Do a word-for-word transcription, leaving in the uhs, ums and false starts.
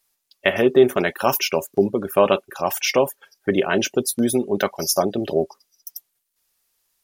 Er hält den von der Kraftstoffpumpe geförderten Kraftstoff für die Einspritzdüsen unter konstantem Druck.